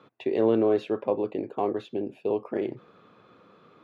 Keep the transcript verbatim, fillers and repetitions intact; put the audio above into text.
to Illinois Republican Congressman Phil Crane.